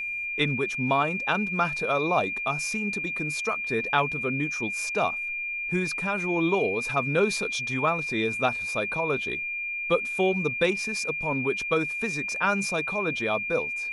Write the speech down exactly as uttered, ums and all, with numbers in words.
in which mind and matter alike are seen to be constructed out of a neutral stuff, whose causal laws have no such duality as that of psychology, but form the basis upon which both physics and psychology are built.